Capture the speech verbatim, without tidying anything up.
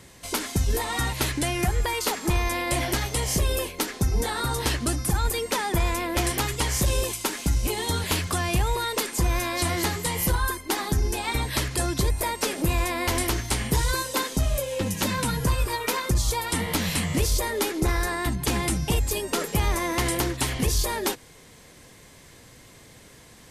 没人被赦免。别玩游戏 ，No， 不痛定可怜。别玩游戏 ，You， 快勇往直前。受伤在所难免，都值得纪念。当当遇见完美的人选，离胜利那天已经不远。离胜利。